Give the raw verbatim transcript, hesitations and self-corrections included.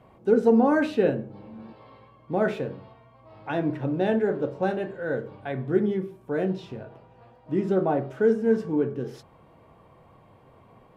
There's a Martian! Martian, I am commander of the planet Earth. I bring you friendship. These are my prisoners who would destroy.